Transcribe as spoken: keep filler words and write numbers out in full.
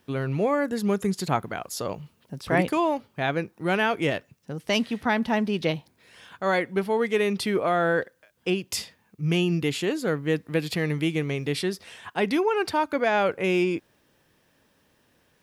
learn more. There's more things to talk about. So that's pretty right. Cool. Haven't run out yet. So thank you, Primetime D J. All right. Before we get into our eight main dishes, or ve- vegetarian and vegan main dishes, I do want to talk about a